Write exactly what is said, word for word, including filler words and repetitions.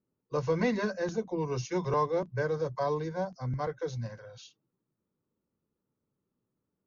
La femella és de coloració groga verda pàl·lida amb marques negres.